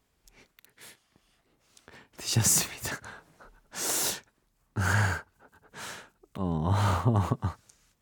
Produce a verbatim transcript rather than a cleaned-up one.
드셨습니다. 어...